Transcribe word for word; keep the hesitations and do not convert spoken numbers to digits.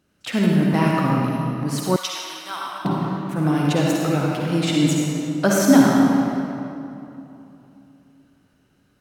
Turning her back on me was fortunately not, for my just preoccupations, a snub.